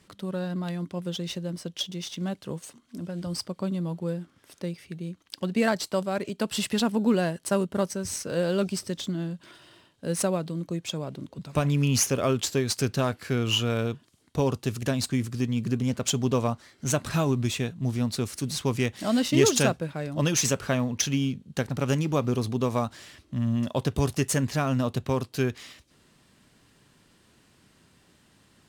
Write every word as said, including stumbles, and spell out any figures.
które mają powyżej siedemset trzydzieści metrów, będą spokojnie mogły w tej chwili odbierać towar i to przyspiesza w ogóle cały proces logistyczny załadunku i przeładunku towaru. Pani minister, ale czy to jest tak, że porty w Gdańsku i w Gdyni, gdyby nie ta przebudowa, zapchałyby się, mówiąc w cudzysłowie, one się jeszcze, już zapychają. One już się zapychają, czyli tak naprawdę nie byłaby rozbudowa um, o te porty centralne, o te porty